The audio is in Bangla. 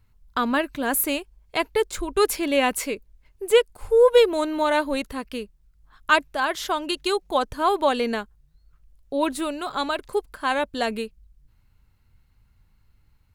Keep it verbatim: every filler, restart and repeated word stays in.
আমার ক্লাসে একটা ছোট ছেলে আছে যে খুবই মনমরা হয়ে থাকে আর তার সঙ্গে কেউ কথাও বলে না। ওর জন্য আমার খুব খারাপ লাগে।